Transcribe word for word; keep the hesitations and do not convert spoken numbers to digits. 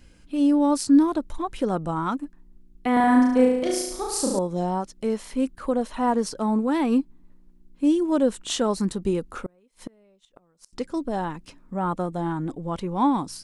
He was not a popular bug, and it is possible that if he could have had his own way, he would have chosen to be a crayfish or a stickleback rather than what he was.